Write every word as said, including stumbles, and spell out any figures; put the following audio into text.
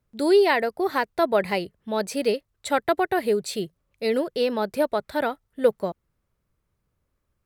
ଦୁଇଆଡ଼କୁ ହାତ ବଢ଼ାଇ ମଝିରେ ଛଟପଟ ହେଉଛି, ଏଣୁ ଏ ମଧ୍ୟପଥର ଲୋକ ।